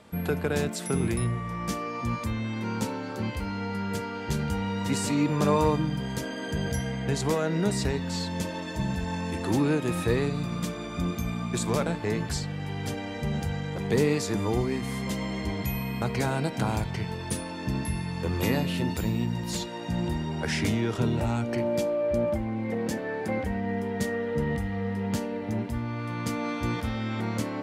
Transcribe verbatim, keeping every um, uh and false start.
Grets verliehen. Die sieben Raben, es waren nur sechs. Die gute Fee, es war der Hex. Der böse Wolf, ein kleiner Dackel. Der Märchenprinz, ein schierer Lakel.